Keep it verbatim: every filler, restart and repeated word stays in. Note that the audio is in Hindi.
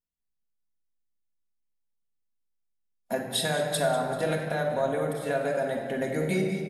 अच्छा अच्छा, मुझे लगता है बॉलीवुड से ज्यादा कनेक्टेड है, क्योंकि